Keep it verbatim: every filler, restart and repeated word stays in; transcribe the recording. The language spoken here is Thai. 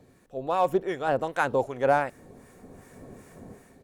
ผมว่าออฟฟิศอื่นก็อาจจะต้องการตัวคุณก็ได้